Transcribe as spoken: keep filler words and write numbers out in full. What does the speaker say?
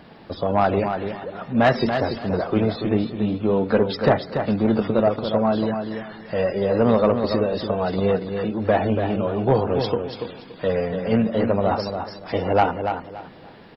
Soomaaliya message madaxweynaha siday iyo garab istaag in dawladda federaalka Soomaaliya ee ciidamada qalabka sida Soomaaliyeed ay u baahan yihiin oo ugu horeyso in ciidamadaas ay helaan